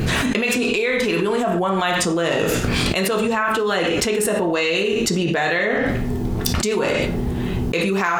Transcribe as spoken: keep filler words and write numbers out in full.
It makes me irritated. We only have one life to live. And so if you have to like take a step away to be better, do it. If you have